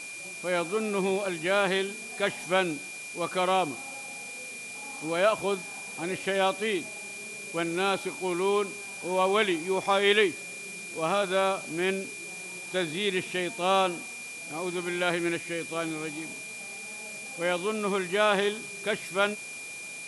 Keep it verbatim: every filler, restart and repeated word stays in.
فيظنه الجاهل كشفا وكرامة، ويأخذ عن الشياطين، والناس يقولون هو ولي يوحى إليه، وهذا من تزيين الشيطان. أعوذ بالله من الشيطان الرجيم. فيظنه الجاهل كشفا